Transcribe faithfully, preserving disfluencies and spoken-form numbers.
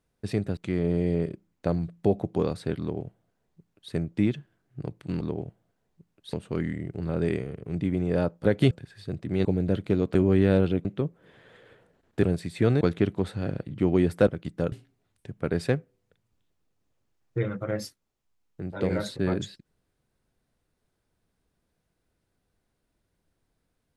te sientas que tampoco puedo hacerlo sentir, no, no lo, no soy una de una divinidad por aquí. Ese sentimiento, recomendar que lo te voy a recto, de transiciones, cualquier cosa yo voy a estar a quitar, ¿te parece? Sí, me parece. Dale, gracias, Pancho. Entonces,